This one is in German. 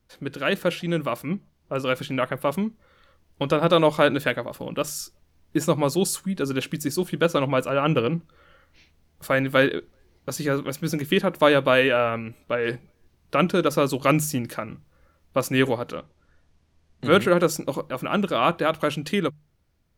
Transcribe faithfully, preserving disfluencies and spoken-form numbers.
mit drei verschiedenen Waffen, also drei verschiedenen Nahkampfwaffen. Und dann hat er noch halt eine Fernkampfwaffe. Und das ist nochmal so sweet, also der spielt sich so viel besser nochmal als alle anderen. Vor allem, weil, was, ich, was ein bisschen gefehlt hat, war ja bei, ähm, bei Dante, dass er so ranziehen kann, was Nero hatte. Mhm. Virgil hat das noch auf eine andere Art, der hat praktisch einen Teleport.